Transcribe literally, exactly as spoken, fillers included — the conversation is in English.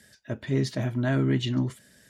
appears to have no original